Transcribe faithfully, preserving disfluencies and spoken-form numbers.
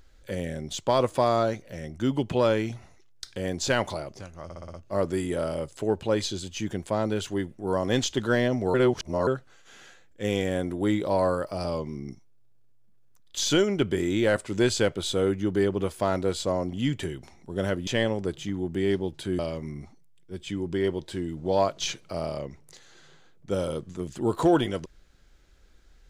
and Spotify and Google Play and SoundCloud SoundCloud. are the uh, four places that you can find us. We, we're on Instagram. We're and we are um, soon to be, after this episode, you'll be able to find us on YouTube. We're going to have a channel that you will be able to um, that you will be able to watch uh, the the recording of.